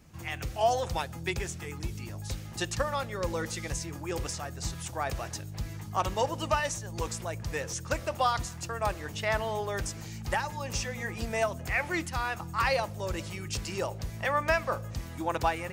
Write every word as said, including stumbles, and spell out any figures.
and all of my biggest daily deals. To turn on your alerts, you're going to see a wheel beside the subscribe button. On a mobile device, it looks like this. Click the box to turn on your channel alerts. That will ensure you're emailed every time I upload a huge deal. And remember, if you want to buy any